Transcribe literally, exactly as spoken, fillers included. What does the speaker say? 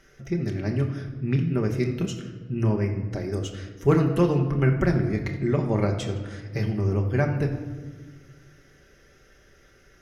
en el año mil novecientos noventa y dos. Fueron todo un primer premio, y es que Los Borrachos es uno de los grandes